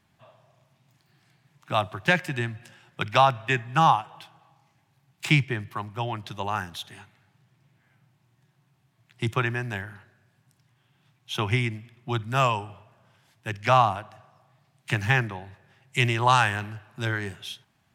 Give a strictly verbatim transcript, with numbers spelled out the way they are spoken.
God protected him, but God did not keep him from going to the lion's den. He put him in there so he would know that God can handle any lion there is.